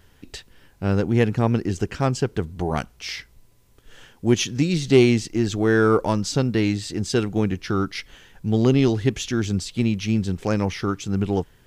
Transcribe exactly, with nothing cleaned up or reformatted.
uh, that we had in common is the concept of brunch, which these days is where on Sundays, instead of going to church, millennial hipsters in skinny jeans and flannel shirts in the middle of